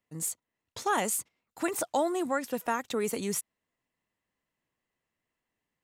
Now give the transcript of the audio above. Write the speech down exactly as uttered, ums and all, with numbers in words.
Plus, Quince only works with factories that use